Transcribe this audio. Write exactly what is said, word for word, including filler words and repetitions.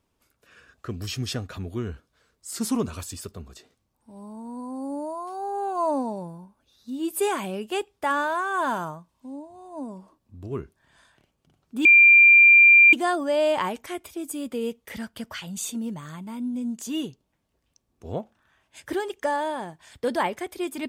그 무시무시한 감옥을 스스로 나갈 수 있었던 거지. 오, 이제 알겠다. 오. 뭘? 네, 네가 왜 알카트레즈에 대해 그렇게 관심이 많았는지. 뭐? 그러니까 너도 알카트레즈를